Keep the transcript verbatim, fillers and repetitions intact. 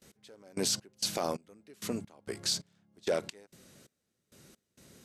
which are manuscripts found on different topics, which are kept